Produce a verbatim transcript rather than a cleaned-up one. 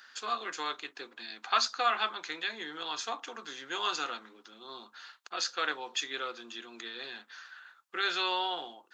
수학을 좋아했기 때문에 파스칼 하면 굉장히 유명한 수학적으로도 유명한 사람이거든. 파스칼의 법칙이라든지 이런 게. 그래서